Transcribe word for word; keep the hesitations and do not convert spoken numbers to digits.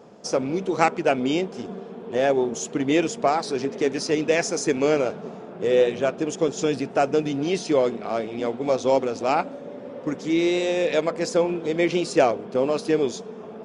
Muito rapidamente, né, os primeiros passos, a gente quer ver se ainda essa semana é, já temos condições de estar dando início a, a, em algumas obras lá, porque é uma questão emergencial. Então nós temos